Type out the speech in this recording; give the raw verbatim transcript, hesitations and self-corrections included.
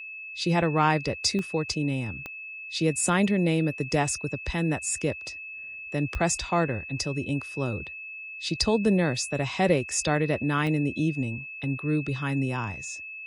She had arrived at two fourteen a m She had signed her name at the desk with a pen that skipped, then pressed harder until the ink flowed. She told the nurse that a headache started at nine in the evening and grew behind the eyes.